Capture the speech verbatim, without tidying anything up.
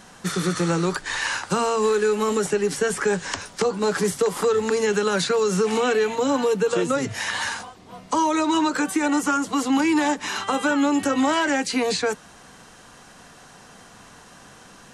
Năluc, aoleu, mamă, să lipsească tocmai Cristofor mâine de la show Zâmare, mamă, de la noi. Aoleu, mamă, că ție nu s-a spus mâine avem nuntă mare a cinci.